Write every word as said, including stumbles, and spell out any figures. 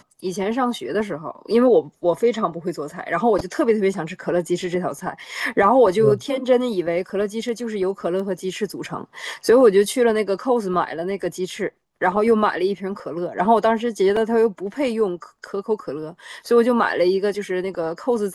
以前上学的时候，因为我我非常不会做菜，然后我就特别特别想吃可乐鸡翅这道菜，然后我就天真的以为可乐鸡翅就是由可乐和鸡翅组成，所以我就去了那个 C O S 买了那个鸡翅，然后又买了一瓶可乐，然后我当时觉得它又不配用可可口可乐，所以我就买了一个就是那个 C O S